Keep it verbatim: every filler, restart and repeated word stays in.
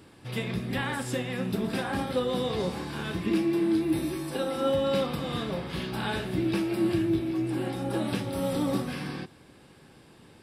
Que me has embrujado, adicto, adicto.